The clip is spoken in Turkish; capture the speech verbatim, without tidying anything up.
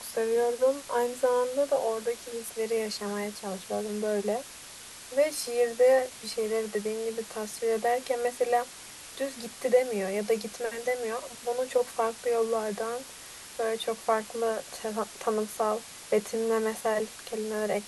aktarıyordum. Aynı zamanda da oradaki hisleri yaşamaya çalışıyordum böyle. Ve şiirde bir şeyleri dediğim gibi tasvir ederken mesela düz gitti demiyor ya da gitme demiyor. Bunu çok farklı yollardan böyle çok farklı tanımsal, betimlemesel kelimeler